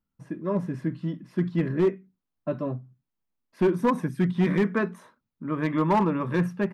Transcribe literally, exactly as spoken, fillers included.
C'est- Non, c'est ceux qui, ceux qui ré... Attends. Ce- Non, c'est ceux qui répètent le règlement ne le respectent